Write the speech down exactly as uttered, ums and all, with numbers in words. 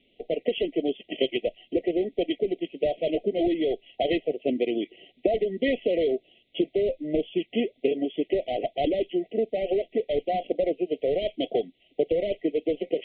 پرکشن کې موسیقي غږېده لکه زموږ په دې کلو کې چې دا خانکونه وي او هغې سره سندرې وي. دا ډومبې سره و چې د موسیقي د موسیقي آله جوړ کړو په هغه وخت کې. او دا خبره زه د تورات نه کوم. په تورات کې د ده ذکر